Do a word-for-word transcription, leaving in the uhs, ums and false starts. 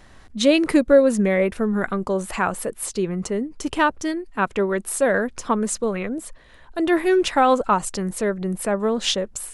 Jane Cooper was married from her uncle's house at Steventon to Captain, afterwards Sir, Thomas Williams, under whom Charles Austin served in several ships,